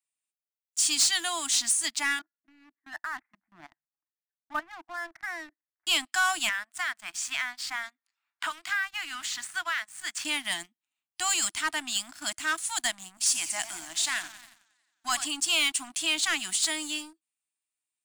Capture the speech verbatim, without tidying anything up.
启示录十四章一至二十节，我又观看，见羔羊站在锡安山，同他又有十四万四千人，都有他的名和他父的名写在额上。我听见从天上有声音